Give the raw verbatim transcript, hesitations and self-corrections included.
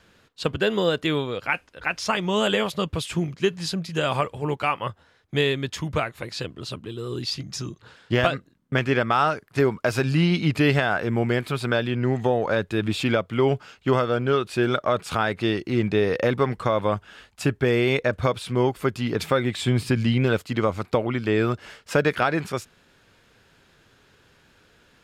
Så på den måde er det jo ret, ret sej måde at lave sådan noget posthumt. Lidt ligesom de der hologrammer med, med Tupac for eksempel, som blev lavet i sin tid. Ja, Bare, men det er da meget... Det er jo, altså lige i det her momentum, som er lige nu, hvor at uh, Vigil Abloh jo har været nødt til at trække en uh, albumcover tilbage af Pop Smoke, fordi at folk ikke synes det lignede, eller fordi det var for dårligt lavet, så er det ret interessant.